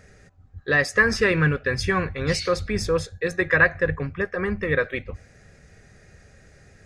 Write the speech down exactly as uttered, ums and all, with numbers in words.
La estancia y manutención en estos pisos es de carácter completamente gratuito.